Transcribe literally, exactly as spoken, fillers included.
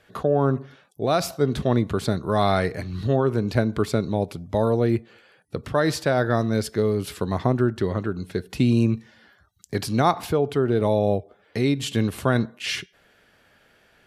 corn, less than twenty percent rye, and more than ten percent malted barley. The price tag on this goes from one hundred to one hundred fifteen. It's not filtered at all, aged in French